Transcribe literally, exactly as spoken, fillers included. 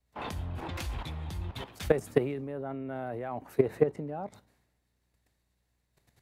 Ik zit hier meer dan uh, ja, ongeveer veertien jaar.